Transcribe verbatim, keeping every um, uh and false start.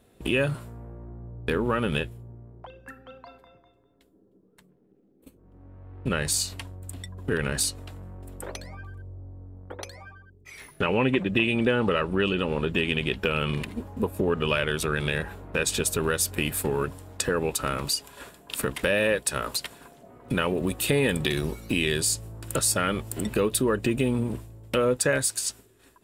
Yeah, they're running it. Nice. Very nice. Now, I want to get the digging done, but I really don't want the digging to get done before the ladders are in there. That's just a recipe for terrible times, for bad times. Now, what we can do is assign, go to our digging uh, tasks